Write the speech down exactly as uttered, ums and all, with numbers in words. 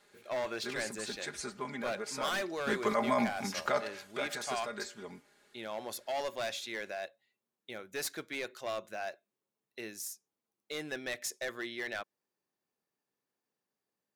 all this transition. But my worry with Newcastle is we've talked, you know, almost all of last year that, you know, this could be a club that is in the mix every year now.